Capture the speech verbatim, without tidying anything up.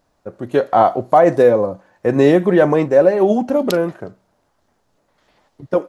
Porque a, o pai dela é negro e a mãe dela é ultra branca. Então,